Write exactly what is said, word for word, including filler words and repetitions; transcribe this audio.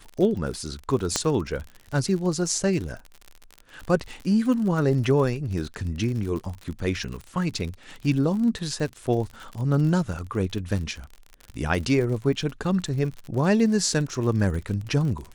almost as good a soldier as he was a sailor. But even while enjoying his congenial occupation of fighting, he longed to set forth on another great adventure, the idea of which had come to him while in the Central American jungle.